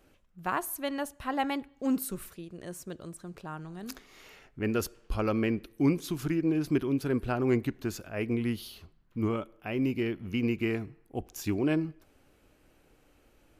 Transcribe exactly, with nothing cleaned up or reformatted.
Was, wenn das Parlament unzufrieden ist mit unseren Planungen? Wenn das Parlament unzufrieden ist mit unseren Planungen, gibt es eigentlich nur einige wenige Optionen.